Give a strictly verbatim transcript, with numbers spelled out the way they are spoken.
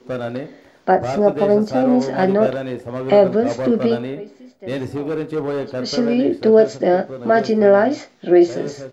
But Singaporeans are not averse to be racist, especially towards the marginalized races.